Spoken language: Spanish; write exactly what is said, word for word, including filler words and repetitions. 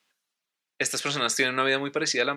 estas personas tienen una vida muy parecida a la